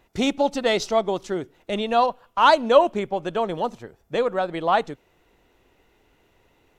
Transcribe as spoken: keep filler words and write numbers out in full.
People today struggle with truth. And you know, I know people that don't even want the truth. They would rather be lied to.